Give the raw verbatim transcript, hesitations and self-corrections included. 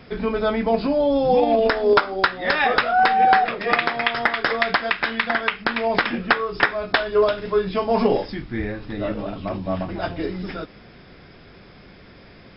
Avec nous, mes amis, bonjour. Bonjour. Yeah. Johan Catherine avec nous en studio ce matin. Johan, disposition, bonjour. Super, c'est Johan.